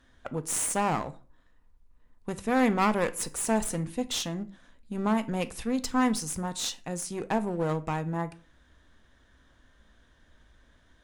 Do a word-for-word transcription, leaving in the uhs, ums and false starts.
would sell. With very moderate success in fiction, you might make three times as much as you ever will by mag